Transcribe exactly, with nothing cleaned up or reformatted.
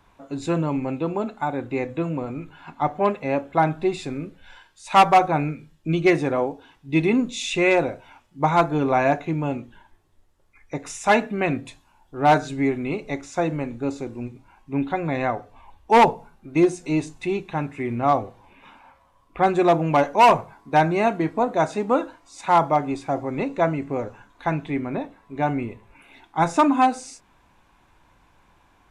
जोनोम मोन्दोंमोन आरो देरदोंमोन upon a plantation सा बागाननि गेजेराव didn't share बाहागो लायाखैमोन excitement राजबीरनि excitement गोसो दुंखांनायाव oh this is tea country now प्रान्जला बुंबाय oh दानिया बेफोर गासैबो सा बागिसाफोरनि गामिफोर country माने गामि Assam has